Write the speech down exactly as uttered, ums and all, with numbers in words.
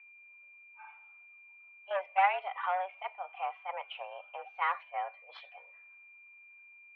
He is buried at Holy Sepulchre Cemetery in Southfield, Michigan.